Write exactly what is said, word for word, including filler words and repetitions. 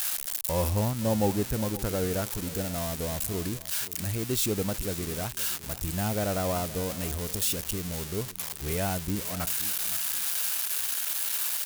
Oho no maugite marutaga wira kuringana na watho wa bururi na hindi ciothe matigagirira matinagarara watho na ihoto cia kimundu wiathi ona